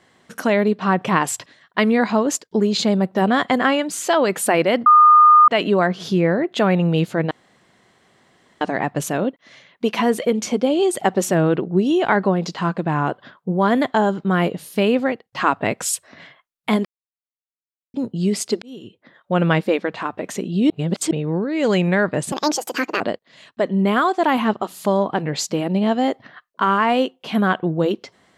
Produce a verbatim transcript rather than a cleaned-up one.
Clarity Podcast. I'm your host, Leisha McDonough, and I am so excited that you are here joining me for another episode, because in today's episode, we are going to talk about one of my favorite topics, and it used to be one of my favorite topics. It used to make me really nervous and anxious to talk about it. But now that I have a full understanding of it, I cannot wait